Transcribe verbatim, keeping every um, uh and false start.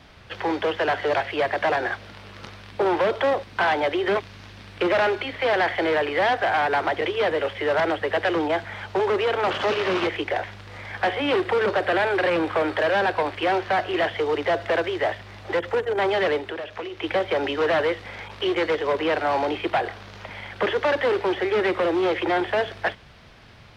puntos de la geografía catalana. Un voto, ha añadido, que garantice a la generalidad, a la mayoría de los ciudadanos de Cataluña, un gobierno sólido y eficaz. Así, el pueblo catalán reencontrará la confianza y la seguridad perdidas, después de un año de aventuras políticas y ambigüedades y de desgobierno municipal. Por su parte, el conseller d'Economia i Finances